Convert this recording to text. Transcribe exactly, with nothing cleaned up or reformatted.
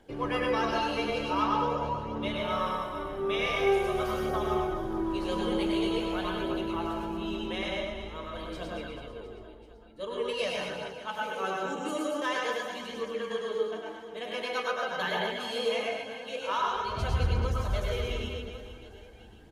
Important बात ये है कि आप मेरे मैं समझता हूँ कि जरूरी नहीं है कि हमारी खास ही मैं परीक्षा के लिए जरूरी नहीं है ऐसा खास हो सकता है जैसे किसी किलोमीटर दूर हो सकता है। मेरा कहने का मतलब डायरेक्टली ये है कि आप परीक्षा के दिन बस समय से ही